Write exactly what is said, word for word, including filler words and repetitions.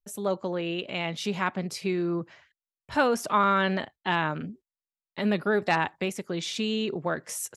locally, and she happened to post on um in the group that basically she works